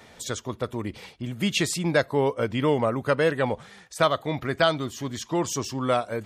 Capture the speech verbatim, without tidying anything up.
Ascoltatori, il vice sindaco di Roma Luca Bergamo stava completando il suo discorso sulla